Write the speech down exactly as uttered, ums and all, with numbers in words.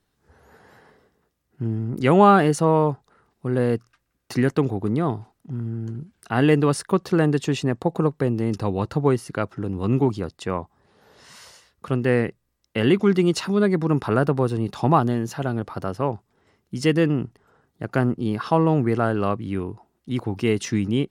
음, 영화에서 원래 들렸던 곡은요. 음, 아일랜드와 스코틀랜드 출신의 포크록 밴드인 더 워터보이스가 부른 원곡이었죠. 그런데 엘리 굴딩이 차분하게 부른 발라드 버전이 더 많은 사랑을 받아서 이제는 약간 이 How Long Will I Love You 이 곡의 주인이